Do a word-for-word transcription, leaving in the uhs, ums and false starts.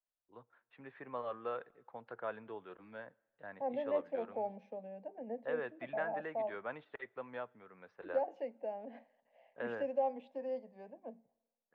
Şimdi firmalarla kontak halinde oluyorum ve yani Ha, iş bir network alabiliyorum. olmuş oluyor değil mi? Network'ün Evet, de dilden bayağı dile gidiyor. sağlıklı. Ben hiç reklamı yapmıyorum mesela. Gerçekten mi? Evet. Müşteriden müşteriye gidiyor değil mi?